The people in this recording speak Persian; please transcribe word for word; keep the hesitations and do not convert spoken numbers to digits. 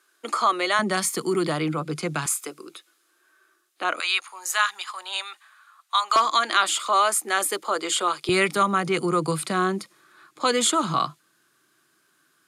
کاملا دست او رو در این رابطه بسته بود. در آیه پانزده میخونیم آنگاه آن اشخاص نزد پادشاه گرد آمده او را گفتند پادشاها